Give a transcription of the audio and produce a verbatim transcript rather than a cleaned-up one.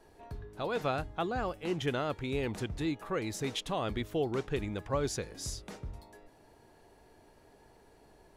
However, allow engine R P M to decrease each time before repeating the process.